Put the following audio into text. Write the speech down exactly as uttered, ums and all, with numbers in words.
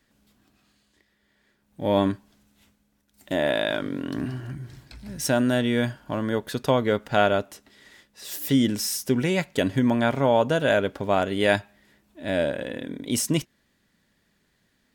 Och eh, sen är det ju, har de ju också tagit upp här att filstorleken, hur många rader är det på varje eh, i snitt.